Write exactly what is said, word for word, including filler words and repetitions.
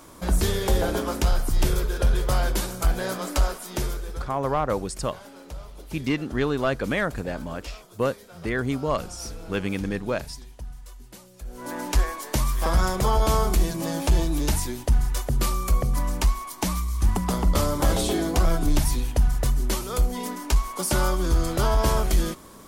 Colorado was tough. He didn't really like America that much, but there he was, living in the Midwest.